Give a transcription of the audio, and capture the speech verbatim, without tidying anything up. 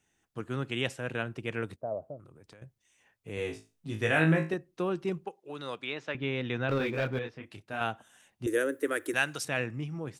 porque uno quería saber realmente qué era lo que estaba pasando, ¿cachai? Eh, literalmente todo el tiempo uno no piensa que Leonardo DiCaprio es el que está literalmente maquinándose al mismo